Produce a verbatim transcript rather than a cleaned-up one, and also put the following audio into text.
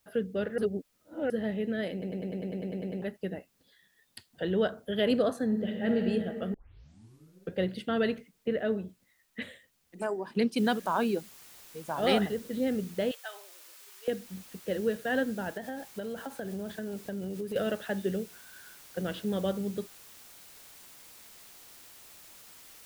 سافرت بره هنا جت كده يعني. فاللي هو غريبه اصلا انت تحلمي بيها، فاهمه؟ ما اتكلمتيش معاها بقالك كتير قوي. لا وحلمتي انها بتعيط، هي اه زعلانه. حلمت ان هي متضايقه وهي بتتكلم، وهي فعلا بعدها ده اللي حصل، ان هو عشان كان جوزي اقرب حد له، كانوا عايشين مع بعض مده